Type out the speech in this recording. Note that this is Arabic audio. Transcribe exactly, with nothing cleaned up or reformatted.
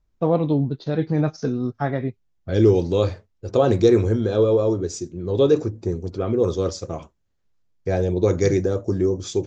انت برضه بتشاركني نفس الحاجة دي. حلو والله. طبعا الجري مهم قوي قوي قوي، بس الموضوع ده كنت كنت بعمله وانا صغير الصراحه. يعني موضوع الجري ده كل يوم الصبح